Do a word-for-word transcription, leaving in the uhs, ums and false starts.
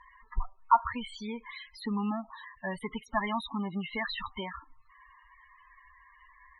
pour apprécier ce moment, euh, cette expérience qu'on est venu faire sur Terre.